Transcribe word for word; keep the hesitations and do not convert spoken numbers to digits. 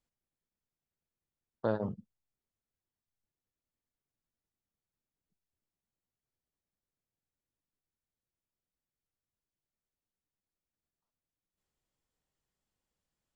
فاهم.